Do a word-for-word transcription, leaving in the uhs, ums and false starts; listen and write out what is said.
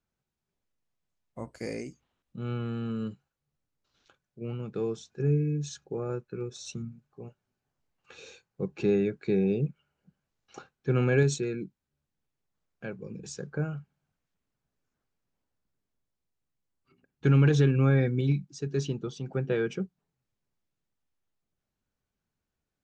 Ok. Mm, uno, dos, tres, cuatro, cinco. Ok, ok. Tu número es el... A ver, ¿dónde está acá? Tu número es el nueve mil setecientos cincuenta y ocho.